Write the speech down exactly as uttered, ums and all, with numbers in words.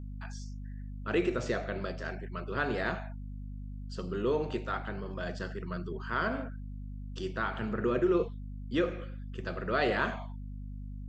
Mari kita siapkan bacaan firman Tuhan ya. Sebelum kita akan membaca firman Tuhan, kita akan berdoa dulu. Yuk, kita berdoa ya.